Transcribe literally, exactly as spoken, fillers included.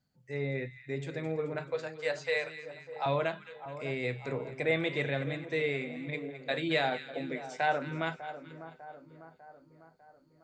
Eh, de hecho, tengo algunas cosas que hacer ahora, eh, pero créeme que realmente me gustaría conversar más